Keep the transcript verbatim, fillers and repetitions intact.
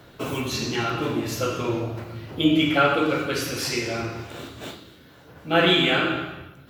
consegnato, mi è stato indicato per questa sera. Maria